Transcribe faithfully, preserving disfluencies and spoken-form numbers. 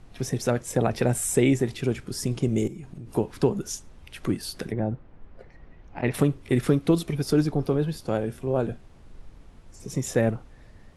Tipo, você precisava, sei lá, tirar seis, ele tirou, tipo, cinco e meio. Todas. Tipo isso, tá ligado? Aí ele foi, ele foi em todos os professores e contou a mesma história. Ele falou, olha, vou ser sincero,